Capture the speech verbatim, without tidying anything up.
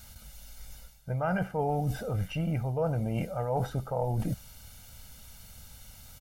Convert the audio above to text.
The manifolds of G holonomy are also called